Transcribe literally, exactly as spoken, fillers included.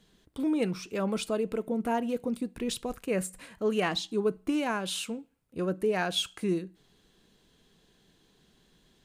Pelo menos é uma história para contar e é conteúdo para este podcast. Aliás, eu até acho, eu até acho que